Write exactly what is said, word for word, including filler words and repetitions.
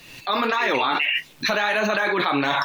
เอ้ามันได้เหรอวะถ้าได้ถ้าได้กูทำนะ